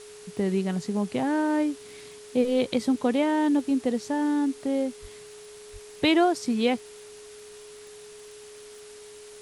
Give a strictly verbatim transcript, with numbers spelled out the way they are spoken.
te digan así como que, ay, eh, es un coreano, qué interesante. Pero si llegas